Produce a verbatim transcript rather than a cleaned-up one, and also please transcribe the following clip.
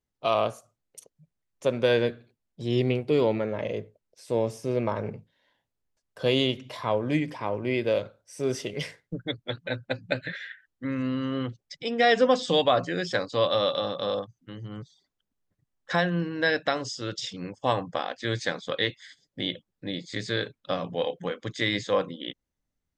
呃，真的移民对我们来说是蛮可以考虑考虑的事情。嗯，应该这么说吧，就是想说，呃呃呃，嗯哼，看那个当时情况吧，就是想说，诶，你你其实呃，我我也不介意说你。